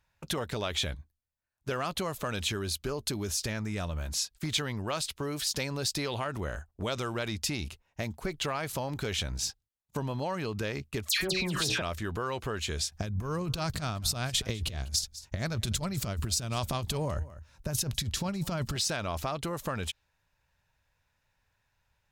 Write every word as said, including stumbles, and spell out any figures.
Outdoor Collection. Their outdoor furniture is built to withstand the elements, featuring rust-proof stainless steel hardware, weather-ready teak, and quick-dry foam cushions. For Memorial Day, get fifteen percent off your Burrow purchase at burrow.com slash ACAST and up to twenty-five percent off outdoor. That's up to twenty-five percent off outdoor furniture.